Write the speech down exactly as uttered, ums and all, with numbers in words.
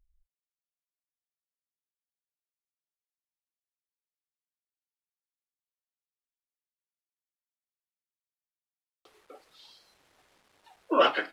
Look at